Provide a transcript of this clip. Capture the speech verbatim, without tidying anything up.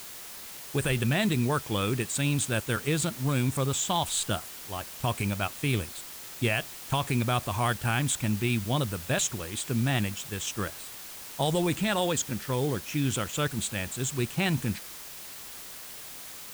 With a demanding workload, it seems that there isn't room for the soft stuff, like talking about feelings. Yet, talking about the hard times can be one of the best ways to manage this stress. Although we can't always control or choose our circumstances, we can control